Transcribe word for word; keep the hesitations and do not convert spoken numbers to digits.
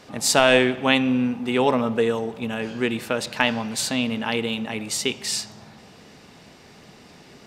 And so when the automobile, you know, really first came on the scene in eighteen eighty-six,